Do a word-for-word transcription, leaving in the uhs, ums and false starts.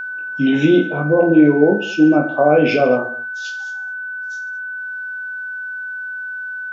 Il vit à Bornéo, Sumatra et Java.